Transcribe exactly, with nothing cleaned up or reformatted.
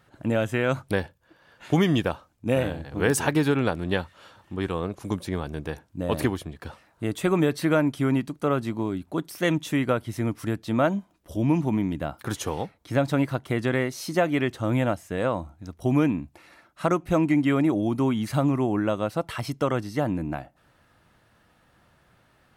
안녕하세요. 네, 봄입니다. 네, 네. 왜 사계절을 나누냐 뭐 이런 궁금증이 왔는데 네. 어떻게 보십니까? 예, 최근 며칠간 기온이 뚝 떨어지고 꽃샘추위가 기승을 부렸지만 봄은 봄입니다. 그렇죠. 기상청이 각 계절의 시작일을 정해놨어요. 그래서 봄은 하루 평균 기온이 오 도 이상으로 올라가서 다시 떨어지지 않는 날.